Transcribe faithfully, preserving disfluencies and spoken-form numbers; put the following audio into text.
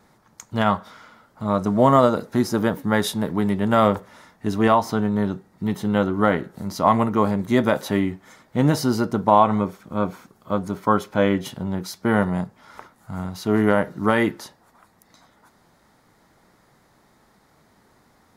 Now, uh, the one other piece of information that we need to know is we also need to, need to know the rate. And so I'm going to go ahead and give that to you. And this is at the bottom of, of, of the first page in the experiment. Uh, so we write rate